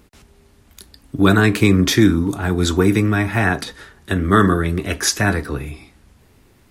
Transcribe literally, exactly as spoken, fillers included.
When I came to, I was waving my hat and murmuring ecstatically.